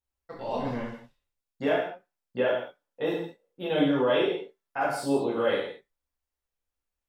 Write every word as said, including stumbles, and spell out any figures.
Mm-hmm. Yeah, yeah. It, you know, you're right. Absolutely right.